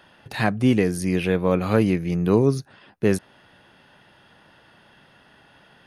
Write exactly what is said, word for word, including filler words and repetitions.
تبدیل زیرروالهای ویندوز به